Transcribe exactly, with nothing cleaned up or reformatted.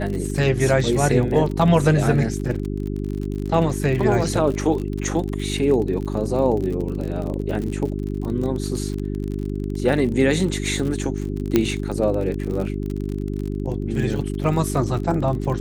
Yani S viraj var ya, o tam oradan yani izlemek isterim. Tam o S viraj. Ama mesela çok çok şey oluyor, kaza oluyor orada ya. Yani çok anlamsız. Yani virajın çıkışında çok değişik kazalar yapıyorlar. O virajı oturtamazsan zaten downforce